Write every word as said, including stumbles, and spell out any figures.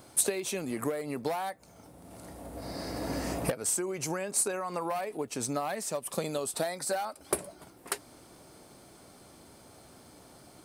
station, your gray and your black. You have a sewage rinse there on the right, which is nice, helps clean those tanks out.